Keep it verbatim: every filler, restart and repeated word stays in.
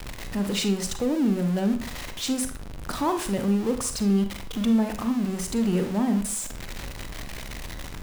Now that she has told me of them, she confidently looks to me to do my obvious duty at once.